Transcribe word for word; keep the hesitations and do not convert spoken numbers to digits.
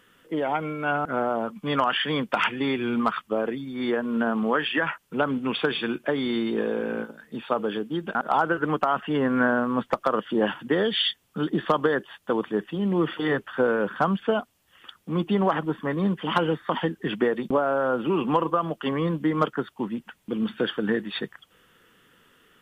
عندنا اثنين وعشرين تحليل مخبريا موجه، لم نسجل أي إصابة جديدة. عدد المتعافين مستقر في أحد عشر، الإصابات ستة وثلاثين، وفيات خمسة، ومئتين وواحد وثمانين في الحجر الصحي الإجباري، وزوز مرضى مقيمين بمركز كوفيد بالمستشفى الهادي شاكر.